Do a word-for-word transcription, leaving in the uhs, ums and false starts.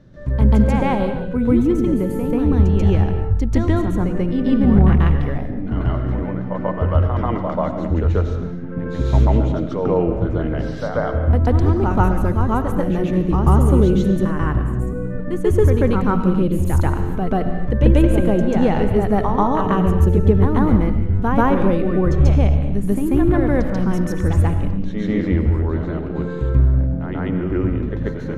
And today, we're using this same idea to build something even more accurate. Now, if you want to talk about atomic clocks, we just, in some sense, go to the next step. Atomic clocks are clocks that measure the oscillations of atoms. This is pretty complicated stuff, but the basic idea is that all atoms of a given element vibrate or tick the same number of times per second. Cesium, for example, is nine billion ticks